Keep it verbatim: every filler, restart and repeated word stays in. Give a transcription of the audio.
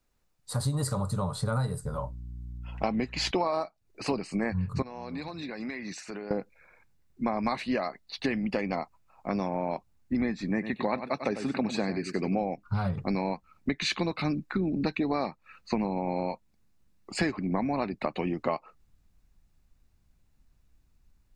写真でしかもちろん知らないですけど。あ、メキシコは、そうですね。うん、その、日本人がイメージする、まあ、マフィア、危険みたいな、あの、イメージね、結構 あ, あったりするかもしれないですけども、はい、あの、メキシコのカンクンだけは、その、政府に守られたというか、